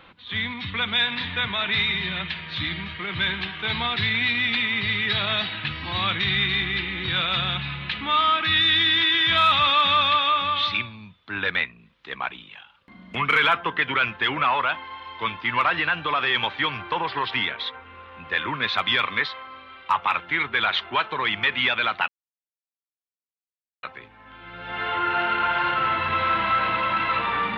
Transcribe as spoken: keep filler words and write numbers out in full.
Simplemente María, simplemente María, María, María. Simplemente María. Un relato que durante una hora continuará llenándola de emoción todos los días, de lunes a viernes, a partir de las cuatro y media de la tarde.